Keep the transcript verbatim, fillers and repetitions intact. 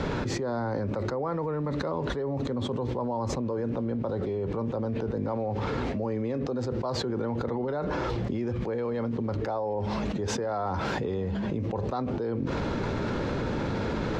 En Talcahuano con el mercado creemos que nosotros vamos avanzando bien también para que prontamente tengamos movimiento en ese espacio que tenemos que recuperar y después obviamente un mercado que sea eh, importante.